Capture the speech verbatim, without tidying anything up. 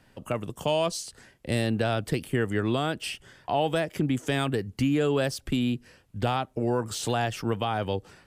cover the costs, and uh, take care of your lunch. All that can be found at dosp dot org slash revival.